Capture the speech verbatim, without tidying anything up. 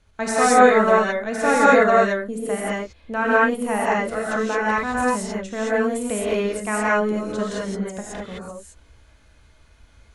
I saw your brother, I saw your brother, he said, nodding his head as Archer backed past him, trailing his spade, scowling at Judson in spectacles.